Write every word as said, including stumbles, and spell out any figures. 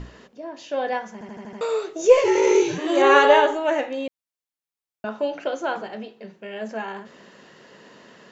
yeah, sure. Then I was like, yay! Yeah, then I was so happy. My home clothes, so I was like a bit embarrassed lah.